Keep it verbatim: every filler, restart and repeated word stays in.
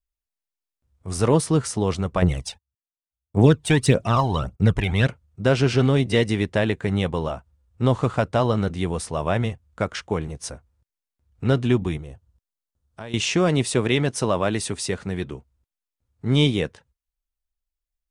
Взрослых сложно понять. Вот тетя Алла, например, даже женой дяди Виталика не была, но хохотала над его словами, как школьница. Над любыми. А еще они все время целовались у всех на виду. Не ед.